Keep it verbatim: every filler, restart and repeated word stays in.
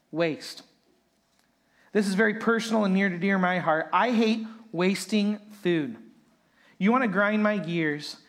waste. This is very personal and near to dear my heart. I hate wasting food. You want to grind my gears?